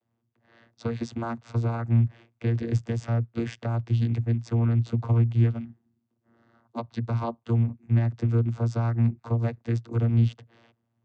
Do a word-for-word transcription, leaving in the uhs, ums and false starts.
Solches Marktversagen gelte es deshalb durch staatliche Interventionen zu korrigieren. Ob die Behauptung, Märkte würden versagen, korrekt ist oder nicht,